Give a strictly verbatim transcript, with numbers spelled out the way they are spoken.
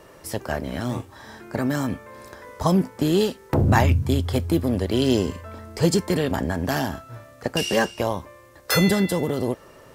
있을 거 아니에요. 네. 그러면 범띠, 말띠, 개띠분들이 돼지띠를 만난다. 댓글 빼앗겨. 금전적으로도